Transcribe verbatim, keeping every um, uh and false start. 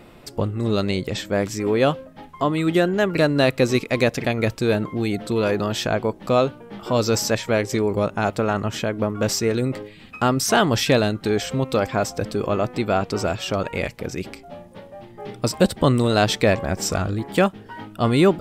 pont nulla négyes verziója, ami ugyan nem rendelkezik egetrengetően új tulajdonságokkal, ha az összes verzióról általánosságban beszélünk, ám számos jelentős motorháztető alatti változással érkezik. Az öt pont nullás kernelt szállítja, ami jobb